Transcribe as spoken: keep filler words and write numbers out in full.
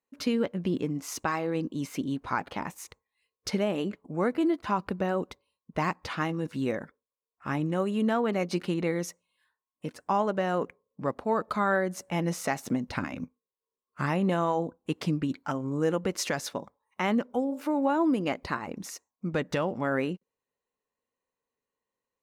to the Inspiring E C E podcast. Today, we're going to talk about that time of year. I know you know it, educators. It's all about report cards and assessment time. I know it can be a little bit stressful and overwhelming at times, but don't worry.